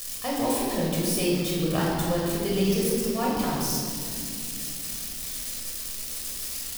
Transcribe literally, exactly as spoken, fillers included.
I've often heard you say that you would like to work for the ladies of the White House.